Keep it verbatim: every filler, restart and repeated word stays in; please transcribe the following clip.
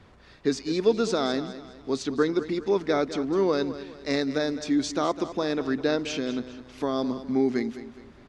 His evil design was to bring the people of God to ruin and then to stop the plan of redemption from moving